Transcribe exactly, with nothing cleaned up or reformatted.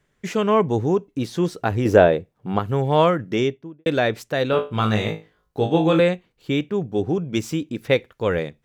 পলিউশ্যনৰ বহুত ইছ্যুজ আহি যায় মানুহৰ ডে টু ডে লাইফষ্টাইলত মানে ক'ব গ'লে সেইটো বহুত বেছি ইফেক্ট কৰে